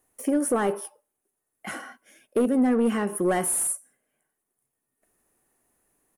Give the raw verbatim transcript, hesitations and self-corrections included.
feels like even though we have less